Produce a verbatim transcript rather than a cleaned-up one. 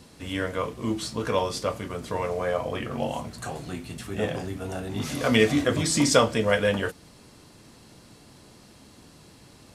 the year and go, oops, look at all this stuff we've been throwing away all year long. It's called leakage. We yeah. don't believe in that anymore. I mean, if you, if you see something right then, you're